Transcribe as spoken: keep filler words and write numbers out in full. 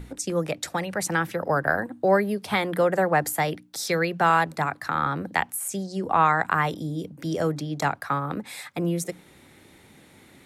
you will get twenty percent off your order, or you can go to their website, curibod dot com. That's C U R I E B O D dot com, and use the